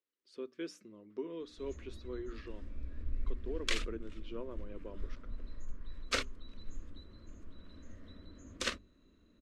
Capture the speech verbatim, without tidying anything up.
Соответственно, было сообщество из жен, которому принадлежала моя бабушка.